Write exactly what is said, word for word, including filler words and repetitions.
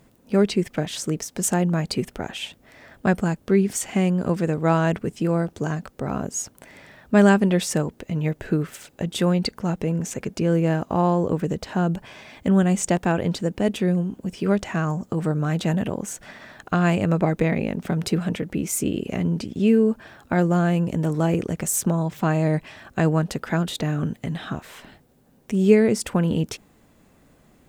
Your toothbrush sleeps beside my toothbrush. My black briefs hang over the rod with your black bras. My lavender soap and your poof, a joint-glopping psychedelia all over the tub, and when I step out into the bedroom with your towel over my genitals, I am a barbarian from two hundred B C, and you are lying in the light like a small fire I want to crouch down and huff. The year is twenty eighteen.